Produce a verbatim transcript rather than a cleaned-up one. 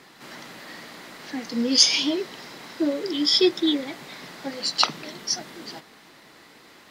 for the music. Well, you should hear it. I'll just check it. Something's up.